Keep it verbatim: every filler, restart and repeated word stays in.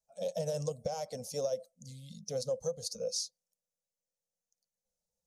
and then look back and feel like you, there's no purpose to this.